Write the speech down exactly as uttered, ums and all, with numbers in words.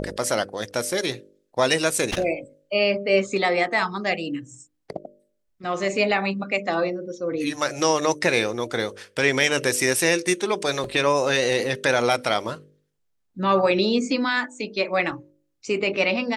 ¿Qué pasará con esta serie? ¿Cuál es la serie? Pues, este, si la vida te da mandarinas. No sé si es la misma que estaba viendo tu sobrino. Ima- No, no creo, no creo. Pero imagínate, si ese es el título, pues no quiero eh, eh, esperar la trama. No, buenísima. Si que, bueno, si te quieres